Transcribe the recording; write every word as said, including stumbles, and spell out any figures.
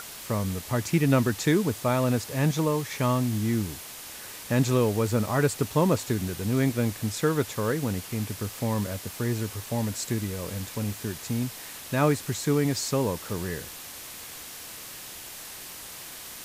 from the Partita number two with violinist Angelo Xiang-Yu. Angelo was an artist diploma student at the New England Conservatory when he came to perform at the Fraser Performance Studio in twenty thirteen. Now he's pursuing a solo career.